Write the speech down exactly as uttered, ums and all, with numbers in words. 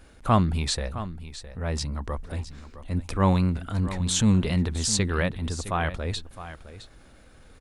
Come, he said, rising abruptly, and throwing the unconsumed end of his cigarette into the fireplace.